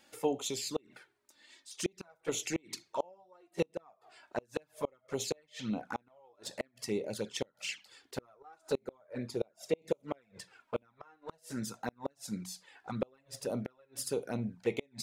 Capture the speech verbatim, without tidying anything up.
folks asleep. Street after street, all lighted up as if for a procession, and all as empty as a church, till at last I got into that state of mind when a man listens and listens and begins to and begins to and begins